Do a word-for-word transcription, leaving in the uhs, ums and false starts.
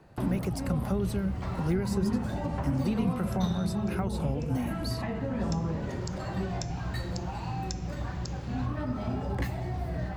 to make its composer, lyricist, and leading performers household names.